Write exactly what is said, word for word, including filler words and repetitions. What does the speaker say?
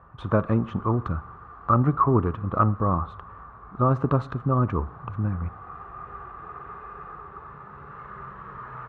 to that ancient altar, unrecorded and unbrassed, lies the dust of Nigel and of Mary.